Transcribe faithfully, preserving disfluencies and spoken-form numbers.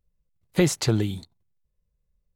hastily